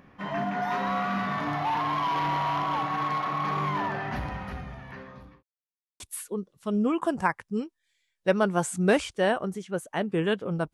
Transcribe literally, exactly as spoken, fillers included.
Und von null Kontakten, wenn man was möchte und sich was einbildet und da